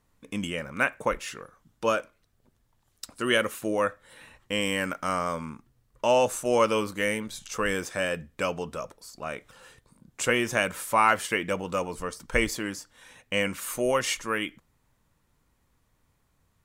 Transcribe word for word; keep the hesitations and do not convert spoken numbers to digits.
Indiana. I'm not quite sure, but three out of four. And um, all four of those games, Trae has had double-doubles. Like, Trae has had five straight double-doubles versus the Pacers and four straight